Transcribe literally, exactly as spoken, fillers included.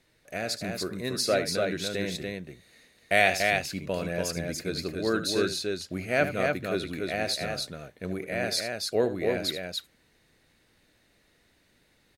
Asking, asking for insight, for insight and understanding. understanding. Ask, ask and keep on asking, asking because, because the word says, says we have, we not have because, because we ask not. not. And we, and ask, we ask or we or ask, we ask